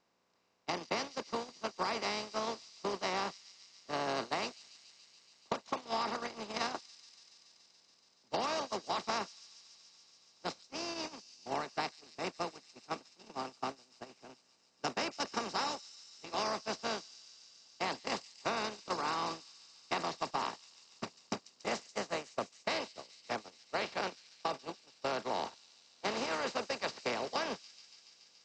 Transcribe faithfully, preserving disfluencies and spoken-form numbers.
and bend the tube at right angles to their uh, length. Put some water in here. Boil the water. The steam, or it's actually vapor, which becomes steam on condensation. The vapor comes out the orifices, and this turns around ever so fast. This is a substantial demonstration of Newton's third law. And here is a bigger scale one.